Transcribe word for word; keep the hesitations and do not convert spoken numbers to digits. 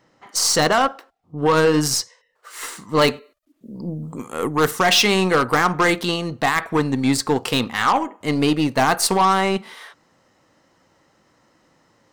setup was f- like refreshing or groundbreaking back when the musical came out, and maybe that's why